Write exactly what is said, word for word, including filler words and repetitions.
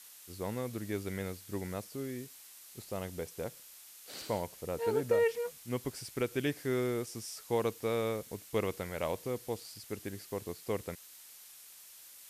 сезона, другия замина за друго място и останах без тях. С по-малко приятели, да. Но пък се сприятелих а, с хората от първата ми работа, после се сприятелих с хората от втората ми.